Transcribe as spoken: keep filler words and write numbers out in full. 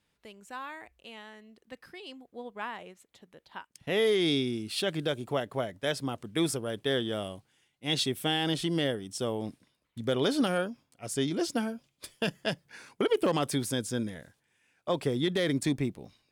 things are, and the cream will rise to the top. Hey, shucky ducky quack quack. That's my producer right there, y'all. And she fine and she married, so you better listen to her. I say you listen to her. Well, let me throw my two cents in there. Okay, you're dating two people.